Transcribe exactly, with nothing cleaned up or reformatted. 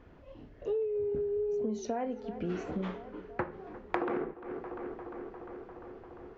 смешарики песни.